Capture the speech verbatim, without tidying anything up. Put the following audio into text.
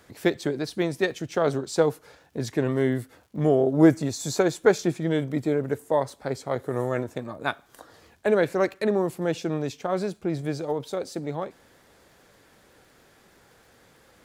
fit to it. This means the actual trouser itself is going to move more with you. So, so especially if you're going to be doing a bit of fast-paced hiking or anything like that. Anyway, if you'd like any more information on these trousers, please visit our website, Simply Hike.